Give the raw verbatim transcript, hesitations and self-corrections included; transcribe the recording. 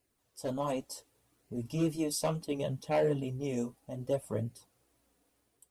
Tonight, we give you something entirely new and different.